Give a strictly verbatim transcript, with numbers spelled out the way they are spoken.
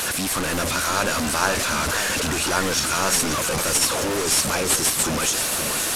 wie von einer Parade am Wahltag, die durch lange Straßen auf etwas Hohes, Weißes zumarschiert.